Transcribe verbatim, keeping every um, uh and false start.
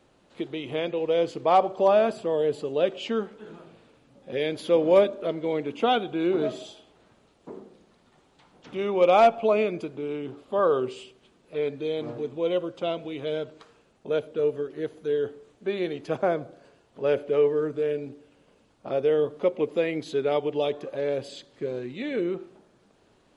It could be handled as a Bible class or as a lecture. And so what I'm going to try to do is do what I plan to do first, and then with whatever time we have left over, if there be any time left over, then uh, there are a couple of things that I would like to ask uh, you